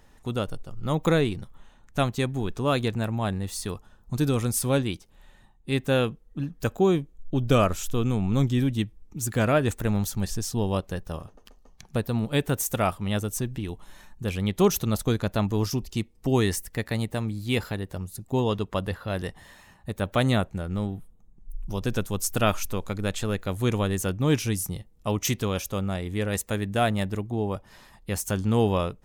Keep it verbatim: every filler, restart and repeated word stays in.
куда-то там, на Украину. Там тебе будет лагерь нормальный, все. Но ты должен свалить. Это такой удар, что, ну, многие люди сгорали в прямом смысле слова от этого. Поэтому этот страх меня зацепил. Даже не тот, что насколько там был жуткий поезд, как они там ехали, там с голоду подыхали. Это понятно, но вот этот вот страх, что когда человека вырвали из одной жизни, а учитывая, что она и вероисповедание другого, и остального,